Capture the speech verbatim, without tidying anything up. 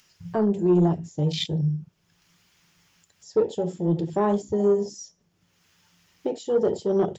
and relaxation. Switch off all devices. Make sure that you're not